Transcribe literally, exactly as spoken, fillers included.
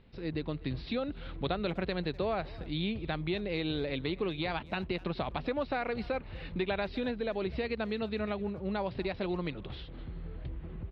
de contención, botándolas prácticamente todas, y también el, el vehículo guía bastante destrozado. Pasemos a revisar declaraciones de la policía que también nos dieron algún, una vocería hace algunos minutos.